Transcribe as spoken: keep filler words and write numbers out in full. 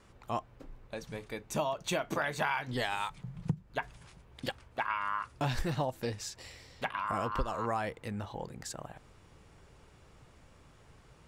Oh, let's make a torture prison. Yeah. Yeah. Yeah. Yeah. Office. Yeah. Right, I'll put that right in the holding cell.